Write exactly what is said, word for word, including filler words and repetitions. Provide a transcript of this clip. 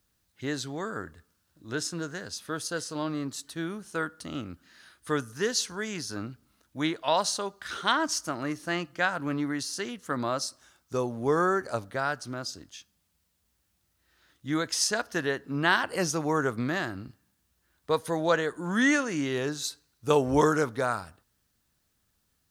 His word. Listen to this. First Thessalonians two thirteen. For this reason, we also constantly thank God when you receive from us the word of God's message. You accepted it not as the word of men, but for what it really is, the word of God.